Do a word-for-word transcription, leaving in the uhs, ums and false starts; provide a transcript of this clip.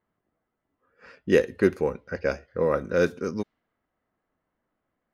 Yeah, good point. Okay, all right. Uh, look,